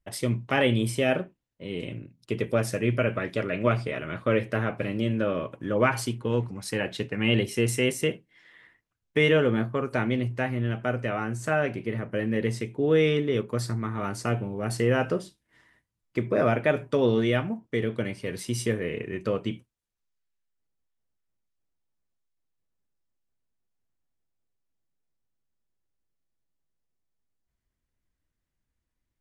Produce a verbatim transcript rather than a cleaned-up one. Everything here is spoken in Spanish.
aplicación para iniciar eh, que te pueda servir para cualquier lenguaje. A lo mejor estás aprendiendo lo básico, como ser H T M L y C S S, pero a lo mejor también estás en una parte avanzada que quieres aprender S Q L o cosas más avanzadas como base de datos, que puede abarcar todo, digamos, pero con ejercicios de, de todo tipo.